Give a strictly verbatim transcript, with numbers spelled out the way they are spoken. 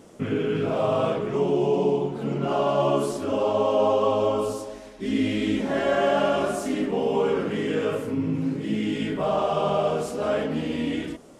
Milagro Knausglas, i Herz, i wohl wirfen, i was dein Lied.